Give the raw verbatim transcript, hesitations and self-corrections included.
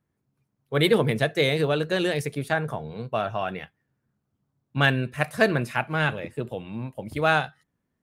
วันนี้ที่ผมเห็นชัดเจนก็คือว่าเรื่อง execution ของปตท.เนี่ยมันแพทเทิร์นมันชัดมากเลยคือผมผมคิดว่า